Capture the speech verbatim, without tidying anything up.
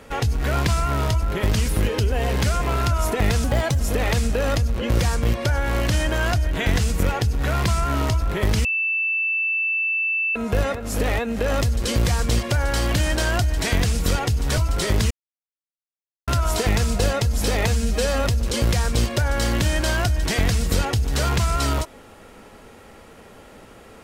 Come on, can you feel it? Come on, stand up, stand up. You got me burning up. Hands up, come on, can you stand up, stand up? You got me burning up. Hands up, can you stand up, stand up? You got me burning up. Hands up, come on.